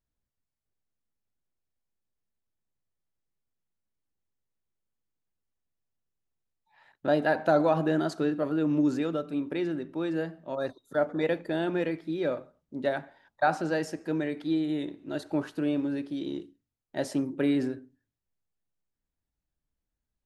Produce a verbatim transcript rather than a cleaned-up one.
Vai estar tá, tá guardando as coisas para fazer o museu da tua empresa depois, é? Ó, essa foi a primeira câmera aqui, ó. Já, graças a essa câmera aqui, nós construímos aqui essa empresa.